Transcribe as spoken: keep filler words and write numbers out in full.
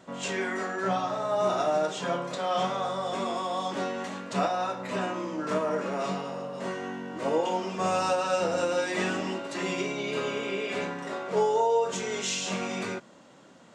Shirashakam Takam Rara Om